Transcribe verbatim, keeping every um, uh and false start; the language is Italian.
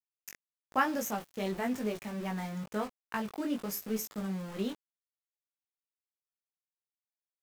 Quando soffia il vento del cambiamento, alcuni costruiscono muri,